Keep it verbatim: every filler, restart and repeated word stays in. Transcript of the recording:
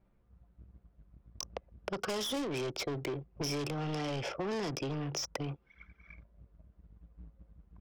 покажи в ютубе зеленый айфон одиннадцатый